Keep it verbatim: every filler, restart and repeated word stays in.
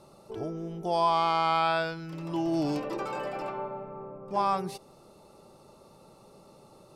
潼关路往